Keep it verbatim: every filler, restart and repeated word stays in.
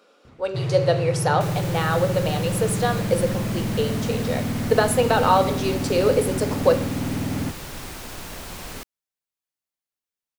when you did them yourself, and now with the Mani system is a complete game changer. The best thing about Olive and June too is it's a quick